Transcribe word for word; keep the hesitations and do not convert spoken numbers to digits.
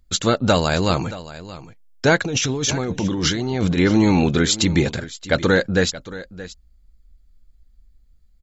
Далай-ламы. Так началось мое погружение в древнюю мудрость Тибета, которая достигла